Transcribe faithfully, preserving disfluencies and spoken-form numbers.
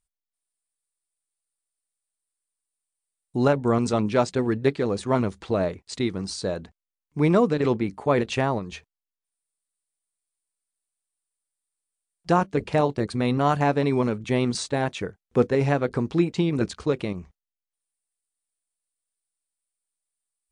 LeBron's on just a ridiculous run of play, Stevens said. We know that it'll be quite a challenge. The Celtics may not have anyone of James' stature, but they have a complete team that's clicking.